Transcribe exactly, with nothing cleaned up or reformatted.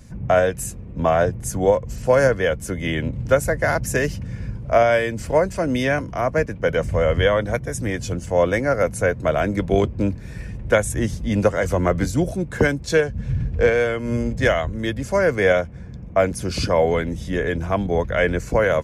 als mal zur Feuerwehr zu gehen. Das ergab sich. Ein Freund von mir arbeitet bei der Feuerwehr und hat es mir jetzt schon vor längerer Zeit mal angeboten, dass ich ihn doch einfach mal besuchen könnte, ähm, ja, mir die Feuerwehr anzuschauen hier in Hamburg, eine Feuerwehr.